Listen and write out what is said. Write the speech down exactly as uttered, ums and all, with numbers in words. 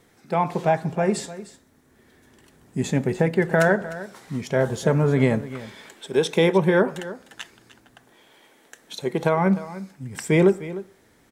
Don't put back in place. You simply take your card and you start assembling it again. So this cable here, just take your time, you can feel it.